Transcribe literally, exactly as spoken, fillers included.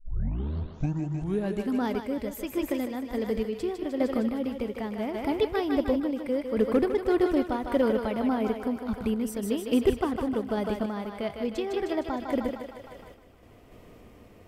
அதிகமாக ரசிகர்கள் எல்லாம் தளபதி விஜய் அவர்களை கொண்டாடிட்டு இருக்காங்க. கண்டிப்பா இந்த பொங்கலுக்கு ஒரு குடும்பத்தோடு போய் பார்க்கிற ஒரு படமா இருக்கும் அப்படின்னு சொல்லி எதிர்பார்ப்பும் ரொம்ப அதிகமா இருக்கு. விஜய் அவர்களை பார்க்கறது